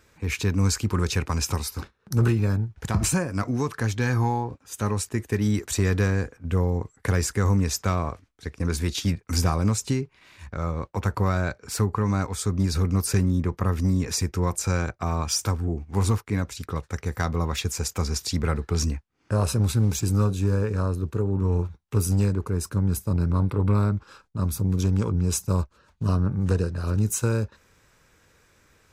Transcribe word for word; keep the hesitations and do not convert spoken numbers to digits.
Ještě jednou hezký podvečer, pane starosto. Dobrý den. Ptám se na úvod každého starosty, který přijede do krajského města, řekněme z větší vzdálenosti, o takové soukromé osobní zhodnocení dopravní situace a stavu vozovky například, tak jaká byla vaše cesta ze Stříbra do Plzně? Já se musím přiznat, že já s dopravou do Plzně, do krajského města nemám problém. Nám samozřejmě od města nám vede dálnice.